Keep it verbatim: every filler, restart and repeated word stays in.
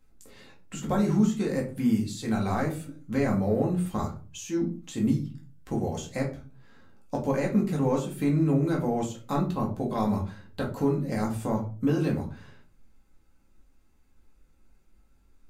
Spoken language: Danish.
Du skal bare lige huske, at vi sender live hver morgen fra syv til ni på vores app. Og på appen kan du også finde nogle af vores andre programmer, der kun er for medlemmer.